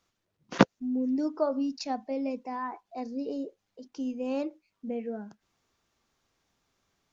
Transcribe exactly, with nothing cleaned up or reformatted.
Munduko bi txapelketa herrikideen beroa.